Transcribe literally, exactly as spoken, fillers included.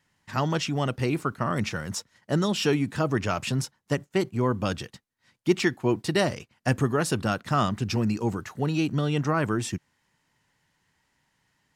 how much you want to pay for car insurance, and they'll show you coverage options that fit your budget. Get your quote today at Progressive dot com to join the over twenty-eight million drivers who